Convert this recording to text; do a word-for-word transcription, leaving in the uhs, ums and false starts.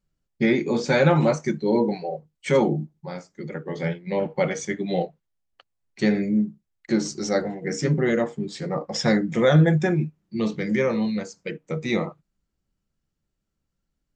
Ok, o sea, era más que todo como show, más que otra cosa, y no parece como que, que, o sea, como que siempre hubiera funcionado. O sea, realmente nos vendieron una expectativa.